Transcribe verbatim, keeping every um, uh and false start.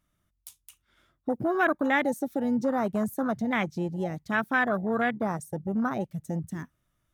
Hukumar Kula da Sufurin Jiragen Sama ta Najeriya ta fara horar da sabbin ma'aikatanta.